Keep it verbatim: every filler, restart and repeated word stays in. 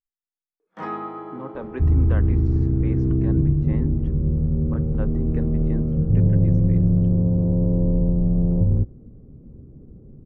Not everything that is faced can be changed, but nothing can be changed till it is faced.